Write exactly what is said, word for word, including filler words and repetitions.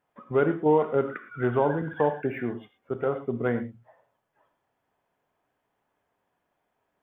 Very poor at resolving soft tissues, such as the brain.